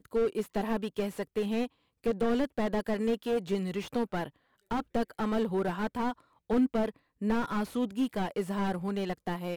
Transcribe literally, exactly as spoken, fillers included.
کو اس طرح بھی کہہ سکتے ہیں کہ دولت پیدا کرنے کے جن رشتوں پر اب تک عمل ہو رہا تھا ان پر ناآسودگی کا اظہار ہونے لگتا ہے۔